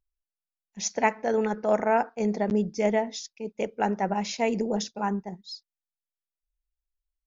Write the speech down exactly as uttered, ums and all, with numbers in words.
Es tracta d'una torre entre mitgeres que té planta baixa i dues plantes.